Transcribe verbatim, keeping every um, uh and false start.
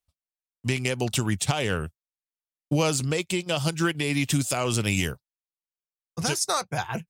being able to retire was making one hundred eighty-two thousand dollars a year. Well, that's to, not bad.